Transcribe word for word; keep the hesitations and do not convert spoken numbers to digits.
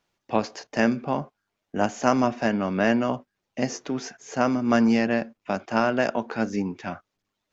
Post tempo la sama fenomeno estus sammaniere fatale okazinta.